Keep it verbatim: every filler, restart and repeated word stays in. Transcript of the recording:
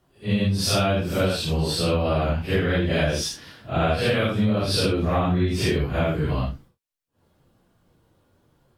inside the festival. So uh, get ready, guys. Uh, check out the new episode with Ron Reed too. Have a good one.